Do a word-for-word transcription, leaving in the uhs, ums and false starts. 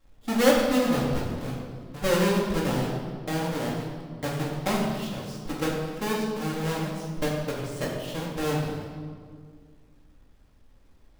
He left England, very polite and left, and was anxious to get first moments at the reception order.